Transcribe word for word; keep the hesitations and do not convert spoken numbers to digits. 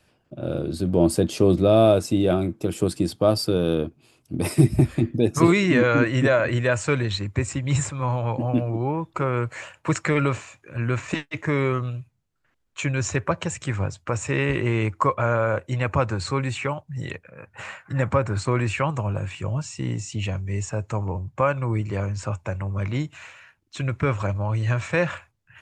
Euh, c'est bon, cette chose-là, s'il y a un- quelque chose qui se passe, euh, ben, ben, c'est Oui, fini. euh, il y a, il y a ce léger pessimisme en, en haut que, puisque le, f- le fait que tu ne sais pas qu'est-ce qui va se passer et co- euh, il n'y a pas de solution. Il, euh, il n'y a pas de solution dans l'avion. Si, si jamais ça tombe en panne ou il y a une sorte d'anomalie, tu ne peux vraiment rien faire.